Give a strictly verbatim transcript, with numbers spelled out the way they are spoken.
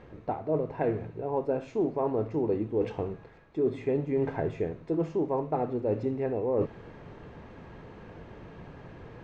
打到了太原，然后在朔方呢筑了一座城，就全军凯旋。这个朔方大致在今天的鄂尔